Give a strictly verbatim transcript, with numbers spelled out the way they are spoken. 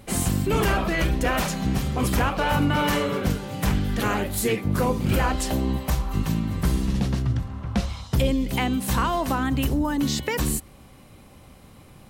Nur wird dat, uns plapper mal dreißig glatt. In M V waren die Uhren spitz.